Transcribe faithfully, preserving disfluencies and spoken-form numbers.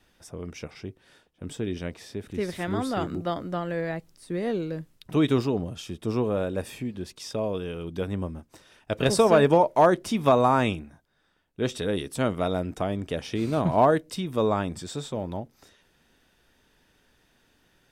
ça va me chercher. J'aime ça, les gens qui sifflent. T'es vraiment dans, dans, dans le actuel. Oui, toujours, moi. Je suis toujours à l'affût de ce qui sort euh, au dernier moment. Après ça, ça, on va aller voir Artie Valline. Là, j'étais là, y a-tu un Valentine caché? Non, Artie Valline, c'est ça son nom.